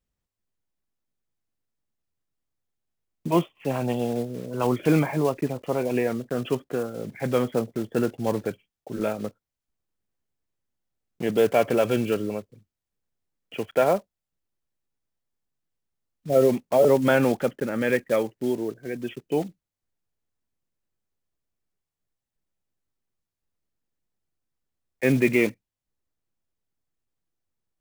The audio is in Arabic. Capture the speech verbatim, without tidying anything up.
بُص، يعني لو الفيلم حلو أكيد هاتفرّج عليه، يعني مثلًا شُفت باحب مثلًا سلسلة مارفل كلّها مثلًا، يبقى بتاعة الAvengers مثلًا، شُفتها؟ Iron Iron Man وكابتن أمريكا وثور والحاجات دي شُفتهم؟ End game.